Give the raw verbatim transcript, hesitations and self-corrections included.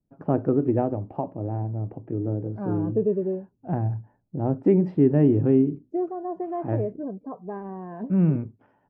它歌是比较种 pop 啦，那 popular 的，所以啊，对对对对，啊，然后近期呢也会，就算到现在它也是很 top 吧。嗯，